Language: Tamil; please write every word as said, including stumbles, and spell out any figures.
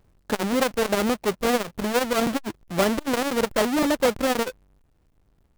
கயிறை போடாம குப்பையை அப்படியே வாங்கி வண்டியில ஒரு கையால கொட்டுறாரு.